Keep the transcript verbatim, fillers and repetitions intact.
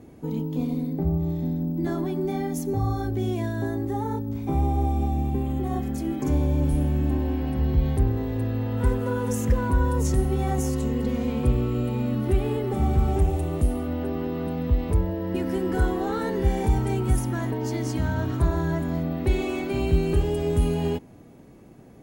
Again, knowing there's more beyond the pain of today, and though the scars of yesterday remain, you can go on living as much as your heart believes.